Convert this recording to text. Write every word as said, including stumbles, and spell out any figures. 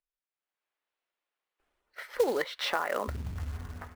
Foolish child.